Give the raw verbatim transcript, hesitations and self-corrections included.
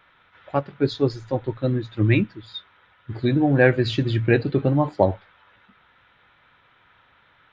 Quatro pessoas estão tocando instrumentos? Incluindo uma mulher vestida de preto tocando uma flauta.